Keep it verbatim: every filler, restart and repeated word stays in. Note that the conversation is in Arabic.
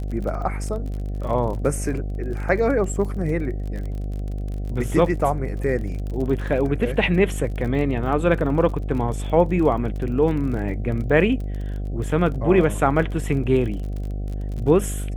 بيبقى احسن، اه بس الحاجه وهي سخنه هي اللي يعني بتدي طعم تاني وبتخ... وبتفتح نفسك كمان. يعني انا عاوز اقول لك انا مره كنت مع اصحابي وعملت لهم جمبري وسمك بوري، اه بس عملته سنجاري. بص